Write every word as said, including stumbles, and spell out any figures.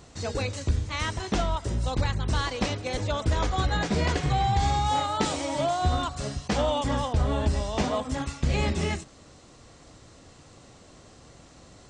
Your waitress at the door, so grab somebody and get yourself on the dance floor. Oh, oh, oh, oh, oh.